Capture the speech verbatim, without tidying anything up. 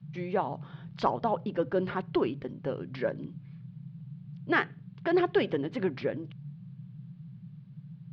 需要找到一个跟他对等的人。那跟他对等的这个人